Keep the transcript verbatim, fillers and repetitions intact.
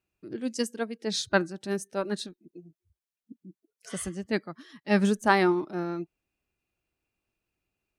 ludzie zdrowi też bardzo często, znaczy w zasadzie tylko, wrzucają